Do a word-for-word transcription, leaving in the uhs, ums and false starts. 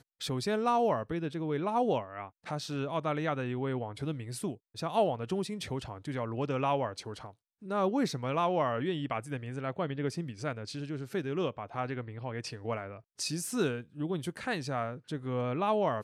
首先拉沃尔杯的这个位拉沃尔啊，他是澳大利亚的一位网球的名宿，像澳网的中心球场就叫罗德拉沃尔球场。那为什么拉沃尔愿意把自己的名字来冠名这个新比赛呢？其实就是费德勒把他这个名号给请过来的。其次，如果你去看一下这个拉沃尔